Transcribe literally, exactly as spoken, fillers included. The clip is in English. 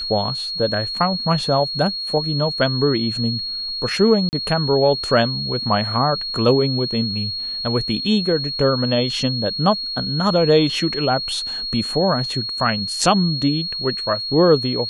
fact was that I found myself that foggy November evening pursuing the Camberwell tram with my heart glowing within me, and with the eager determination that not another day should elapse before I should find some deed which was worthy of